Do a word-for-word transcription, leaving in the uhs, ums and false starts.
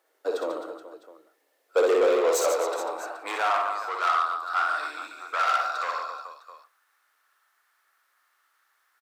ولی ولی با صفتون میرم خودم تنهایی و تا